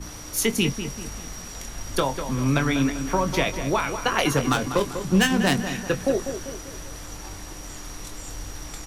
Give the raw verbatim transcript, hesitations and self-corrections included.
City Dock Marine Project. Wow, that is a mouthful. Now then, the port